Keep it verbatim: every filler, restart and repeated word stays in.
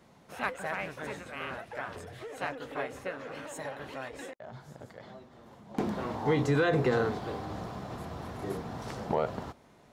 Sacrifice to the man of God. Sacrifice to the man. Sacrifice. Yeah, okay. Wait, do that again. What?